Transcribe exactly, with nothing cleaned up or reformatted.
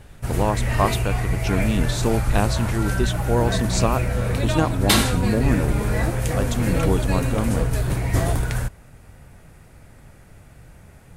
The lost prospect of a journey and a sole passenger with this quarrelsome sot was not one to mourn over. I turned towards Montgomery.